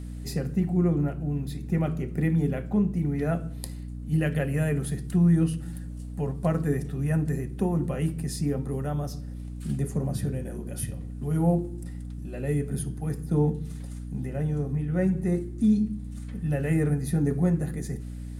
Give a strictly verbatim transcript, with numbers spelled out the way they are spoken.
ese artículo, una, un sistema que premie la continuidad y la calidad de los estudios por parte de estudiantes de todo el país que sigan programas de formación en educación. Luego, la ley de presupuesto del año dos mil veinte y la ley de rendición de cuentas que se